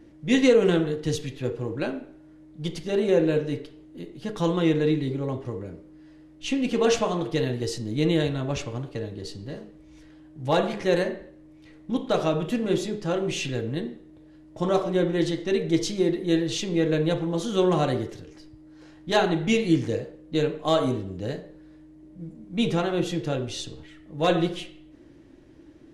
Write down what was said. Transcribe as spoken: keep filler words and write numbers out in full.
Bir diğer önemli tespit ve problem, gittikleri yerlerdeki kalma yerleriyle ilgili olan problem. Şimdiki Başbakanlık Genelgesi'nde, yeni yayınlanan Başbakanlık Genelgesi'nde valiliklere mutlaka bütün mevsim tarım işçilerinin konaklayabilecekleri geçici yer, yerleşim yerlerinin yapılması zorunlu hale getirildi. Yani bir ilde, diyelim A ilinde bin tane mevsim tarım işçisi var. Valilik